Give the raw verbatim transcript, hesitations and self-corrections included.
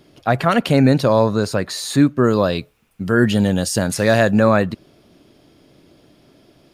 I kind of came into all of this like super like virgin in a sense. Like I had no idea